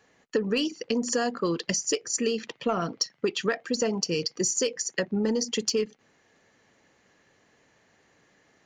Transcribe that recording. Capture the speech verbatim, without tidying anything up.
The wreath encircled a six-leafed plant which represented the six administrative